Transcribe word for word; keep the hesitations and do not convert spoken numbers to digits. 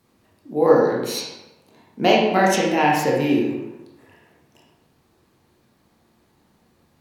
Words. Make merchandise of you.